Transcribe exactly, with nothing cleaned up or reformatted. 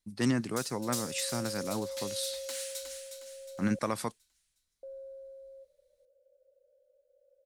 الدنيا دلوقتي والله مبقتش سهلة زي الأول خالص. يعني انت لا فك...